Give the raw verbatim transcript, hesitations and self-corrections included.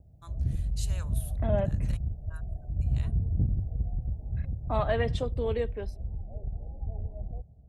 şey olsun. Evet. Diye. Aa, evet çok doğru yapıyorsun.